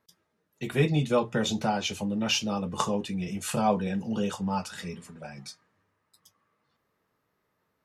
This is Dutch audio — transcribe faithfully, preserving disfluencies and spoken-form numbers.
Ik weet niet welk percentage van de nationale begrotingen in fraude en onregelmatigheden verdwijnt.